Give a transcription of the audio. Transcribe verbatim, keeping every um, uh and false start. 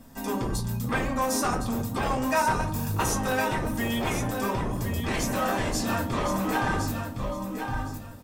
Vengo a tu conga hasta el infinito. Esta es la conga.